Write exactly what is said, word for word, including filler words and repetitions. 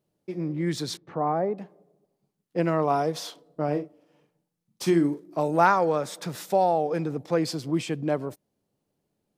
Satan uses pride in our lives, right, to allow us to fall into the places we should never fall.